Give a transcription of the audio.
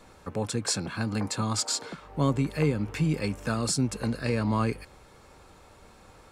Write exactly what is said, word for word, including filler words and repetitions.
robotics and handling tasks, while the A M P eight thousand and A M I